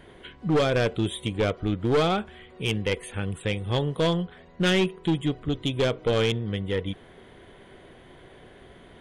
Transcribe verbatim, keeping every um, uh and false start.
dua ratus tiga puluh dua, indeks Hang Seng Hong Kong naik tujuh puluh tiga poin menjadi